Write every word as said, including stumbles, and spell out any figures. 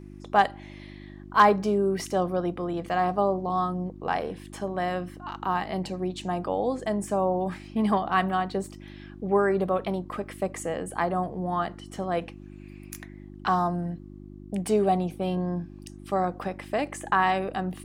But I do still really believe that I have a long life to live uh, and to reach my goals. And so, you know, I'm not just worried about any quick fixes. I don't want to like um, do anything for a quick fix. I am